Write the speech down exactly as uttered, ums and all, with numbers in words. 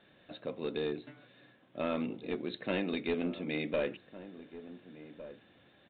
last couple of days. Um, it was kindly given to me by kindly given to me by